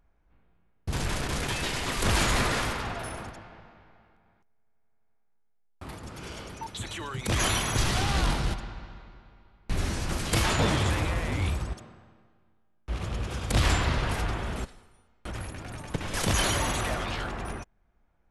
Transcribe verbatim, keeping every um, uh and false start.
Securing B. Losing A. Scavenger.